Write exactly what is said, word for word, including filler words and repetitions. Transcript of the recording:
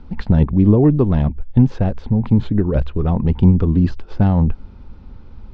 Next night we lowered the lamp and sat smoking cigarettes without making the least sound.